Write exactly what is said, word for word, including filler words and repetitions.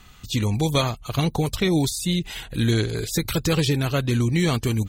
Tshilombo va rencontrer aussi le secrétaire général de l'ONU, Antonio